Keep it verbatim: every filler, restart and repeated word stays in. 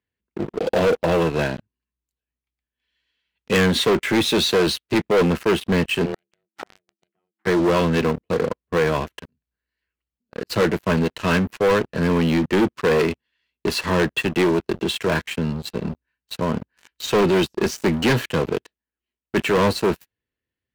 all, all of that. And so Teresa says people in the first mention pray well and they don't pray, pray often. It's hard to find the time for it, and then when you do pray, it's hard to deal with the distractions and so on. So there's it's the gift of it, but you're also